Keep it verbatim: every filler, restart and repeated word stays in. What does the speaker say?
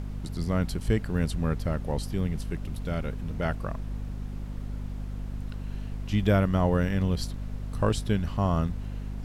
was designed to fake a ransomware attack while stealing its victims' data in the background. G-Data malware analyst Karsten Hahn